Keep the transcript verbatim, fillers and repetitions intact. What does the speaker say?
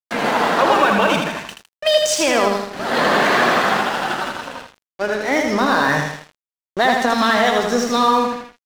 I want my money back. Me too. But it ain't mine. Last time I had was this long,